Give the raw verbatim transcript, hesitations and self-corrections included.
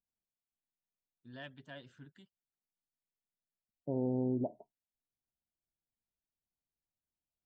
اللاعب بتاعي افريقي. آه لا.